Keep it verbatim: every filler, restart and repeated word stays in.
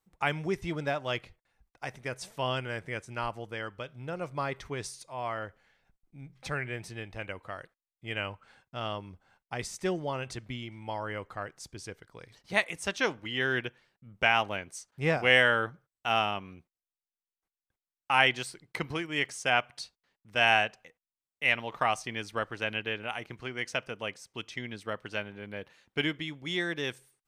I'm with you in that, like, I think that's fun and I think that's novel there, but none of my twists are turn it into Nintendo Kart, you know? Um, I still want it to be Mario Kart specifically. Yeah, it's such a weird balance. Yeah. Where um, I just completely accept that Animal Crossing is represented in it. I completely accept that, like, Splatoon is represented in it. But it would be weird if